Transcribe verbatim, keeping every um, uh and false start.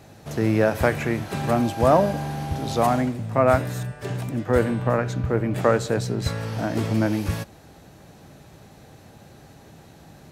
The uh, factory runs well, designing products, improving products, improving processes, uh, implementing